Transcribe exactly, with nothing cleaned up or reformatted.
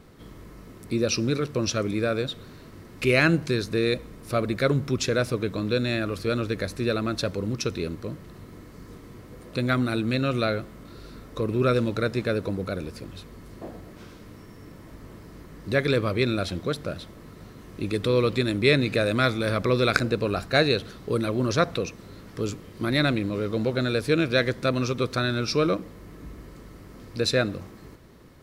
y de asumir responsabilidades que antes de fabricar un pucherazo que condene a los ciudadanos de Castilla-La Mancha por mucho tiempo, tengan al menos la cordura democrática de convocar elecciones. Ya que les va bien en las encuestas y que todo lo tienen bien y que además les aplaude la gente por las calles o en algunos actos, pues mañana mismo que convoquen elecciones, ya que estamos nosotros tan en el suelo, deseando.